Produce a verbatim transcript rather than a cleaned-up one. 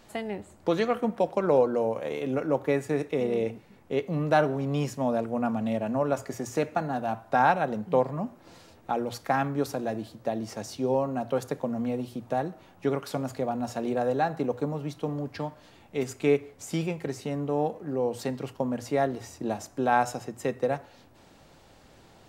Pues yo creo que un poco lo, lo, eh, lo, lo que es eh, eh, un darwinismo de alguna manera, ¿no? Las que se sepan adaptar al entorno, a los cambios, a la digitalización, a toda esta economía digital, yo creo que son las que van a salir adelante. Y lo que hemos visto mucho es que siguen creciendo los centros comerciales, las plazas, etcétera,